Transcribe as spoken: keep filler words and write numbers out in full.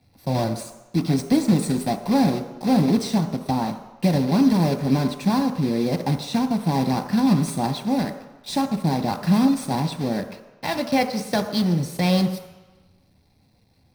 forms. Because businesses that grow, grow with Shopify. Get a one dollar per month trial period at shopify.com slash work. Shopify.com slash work. Ever catch yourself eating the same